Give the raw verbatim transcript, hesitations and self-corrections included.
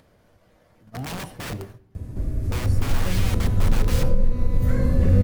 Vamos a ver.